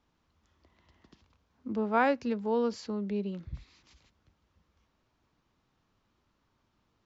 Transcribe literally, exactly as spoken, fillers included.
бывают ли волосы убери